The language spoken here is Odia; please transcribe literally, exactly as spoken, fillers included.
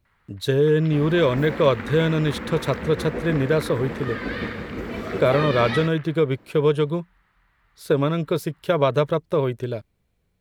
ଜେ.ଏନ୍.ୟୁ.ରେ ଅନେକ ଅଧ୍ୟୟନନିଷ୍ଠ ଛାତ୍ରଛାତ୍ରୀ ନିରାଶ ହୋଇଥିଲେ, କାରଣ ରାଜନୈତିକ ବିକ୍ଷୋଭ ଯୋଗୁଁ ସେମାନଙ୍କ ଶିକ୍ଷା ବାଧାପ୍ରାପ୍ତ ହୋଇଥିଲା।